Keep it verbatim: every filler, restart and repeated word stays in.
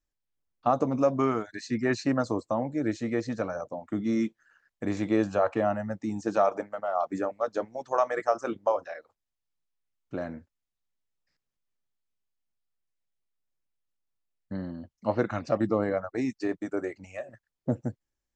हाँ तो मतलब ऋषिकेश ही मैं सोचता हूँ कि ऋषिकेश ही चला जाता हूँ, क्योंकि ऋषिकेश जाके आने में तीन से चार दिन में मैं आ भी जाऊंगा। जम्मू थोड़ा मेरे ख्याल से लंबा हो जाएगा प्लान। हम्म और फिर खर्चा भी तो होएगा ना भाई, जेब भी तो देखनी है।